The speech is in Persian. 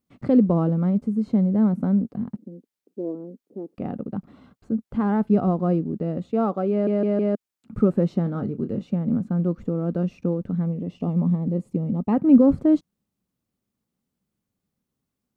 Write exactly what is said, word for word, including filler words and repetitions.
خیلی باحاله. من یه چیزی شنیدم مثلا واقعا شوک کرده بودم. مثلا طرف یه آقایی بودش، یا آقای پروفشنالی بودش، یعنی مثلا دکترا داشت و تو همین رشته‌های مهندسی و اینا. بعد میگفتش